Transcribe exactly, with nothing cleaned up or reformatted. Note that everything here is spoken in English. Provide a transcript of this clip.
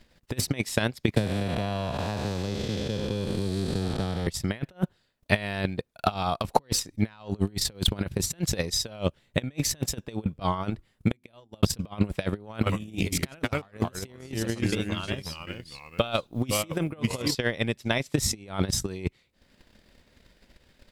this makes sense because uh, Samantha, and uh, of course now LaRusso is one of his senseis, so it makes sense that they would bond. Miguel loves to bond with everyone. I mean, he is kind of the heart of the series, if I'm being honest. honest. But we but see them grow closer, and it's nice to see, honestly.